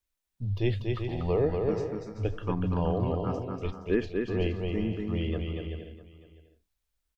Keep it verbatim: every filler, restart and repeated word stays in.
This cooler has become known as the resisting radiant.